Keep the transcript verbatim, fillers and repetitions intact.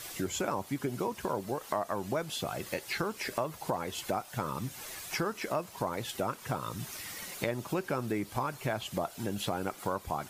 yourself, you can go to our, our, our website at church of christ dot com, church of christ dot com, and click on the podcast button and sign up for our podcast.